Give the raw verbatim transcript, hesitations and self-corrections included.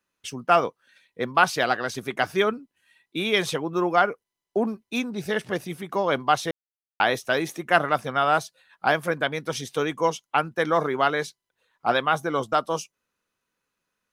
resultado en base a la clasificación y, en segundo lugar, un índice específico en base a estadísticas relacionadas a enfrentamientos históricos ante los rivales, además de los datos